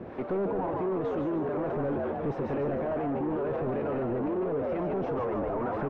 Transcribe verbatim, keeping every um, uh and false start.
Y todo con motivo de su Día Internacional que se celebra cada veintiuno de febrero desde mil novecientos noventa. Una fecha